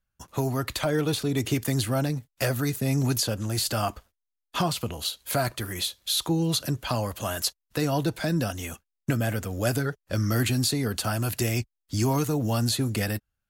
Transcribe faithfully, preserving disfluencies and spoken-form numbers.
who work tirelessly to keep things running, everything would suddenly stop. Hospitals, factories, schools, and power plants, they all depend on you. No matter the weather, emergency, or time of day, you're the ones who get it